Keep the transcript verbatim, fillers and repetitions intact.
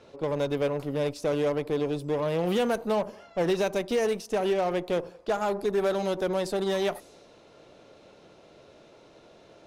Encore on a des ballons qui viennent à l'extérieur avec les Russes Borin. Et on vient maintenant les attaquer à l'extérieur avec Karaoke des ballons notamment et Solinaire.